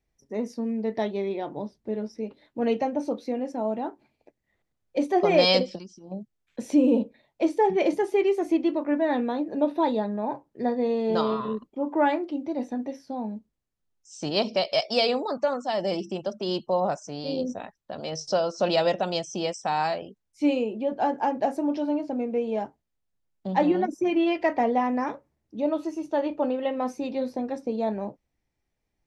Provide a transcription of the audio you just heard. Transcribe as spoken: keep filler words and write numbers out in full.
es un detalle, digamos, pero sí. Bueno, hay tantas opciones ahora. Estas Con de, es- Netflix, ¿sí? sí, estas de, estas series así tipo Criminal Minds no fallan, ¿no? Las No, de True Crime, qué interesantes son. sí, es que, eh, y hay un montón, ¿sabes? De distintos tipos, así, Sí. ¿sabes? También so- solía ver también C S I. Sí, yo a- a- hace muchos años también veía. Hay una Ujú. serie catalana, yo no sé si está disponible en más sitios, está en castellano,